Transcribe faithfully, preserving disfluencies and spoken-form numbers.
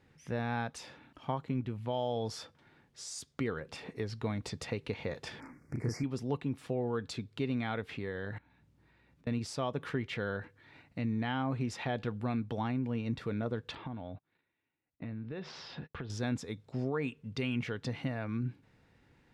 that Hawking Duvall's spirit is going to take a hit because he was looking forward to getting out of here. Then he saw the creature, and now he's had to run blindly into another tunnel. And this presents a great danger to him.